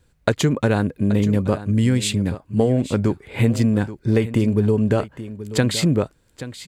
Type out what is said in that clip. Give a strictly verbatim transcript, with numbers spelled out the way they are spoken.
ꯑꯆꯨꯝ ꯑꯔꯥꯟ ꯅꯩꯅꯕ ꯃꯤꯑꯣꯏꯁꯤꯡꯅ ꯃꯑꯣꯡ ꯑꯗꯨ ꯍꯦꯟꯖꯤꯟꯅ ꯂꯩꯇꯦꯡꯕꯂꯣꯝꯗ ꯆꯪꯁꯤꯟꯕ